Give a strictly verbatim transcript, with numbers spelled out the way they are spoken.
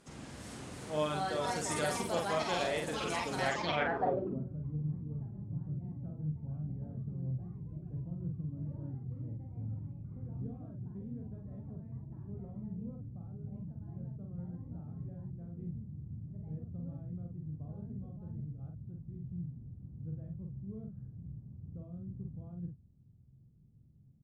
Und äh, dass sie da super vorbereitet ist, da merkt man halt auch. Das einfach durch, dann zu fahren.